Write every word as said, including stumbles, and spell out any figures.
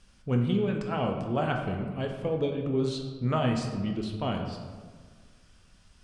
When he went out laughing, I felt that it was nice to be despised.